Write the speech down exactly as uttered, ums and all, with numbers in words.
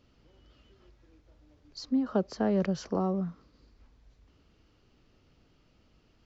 смех отца ярослава